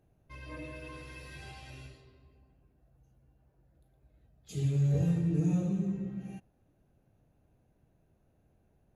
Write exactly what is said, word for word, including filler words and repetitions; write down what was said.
Chưa